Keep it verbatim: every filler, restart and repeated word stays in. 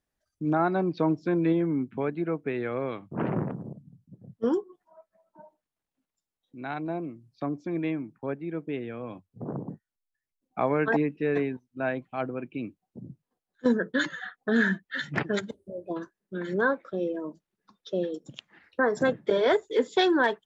나는 성수님 보지로 응? 나는 성수님 보지로 배요. Our teacher is like hardworking. Not clear. Okay. So it's like this. It's same like